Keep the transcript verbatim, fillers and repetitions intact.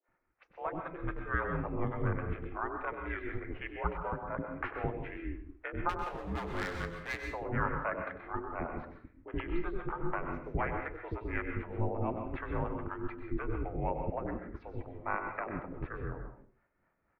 Select the materials on the logo image and group them using the keyboard shortcut Control G. Insert the logo layer and change the layer effect to group mask. When used as a group mask, the white pixels of the image will allow the material in the group to be visible while the black pixels will mask out the material.